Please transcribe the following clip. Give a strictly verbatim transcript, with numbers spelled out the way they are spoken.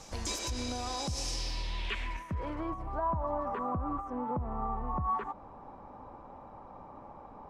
See these flowers once and bloom.